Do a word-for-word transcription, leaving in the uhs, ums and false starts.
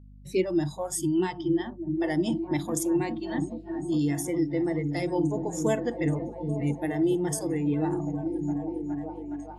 Prefiero mejor sin máquina, para mí mejor sin máquina y hacer el tema del Taibo un poco fuerte, pero eh, para mí más sobrellevado.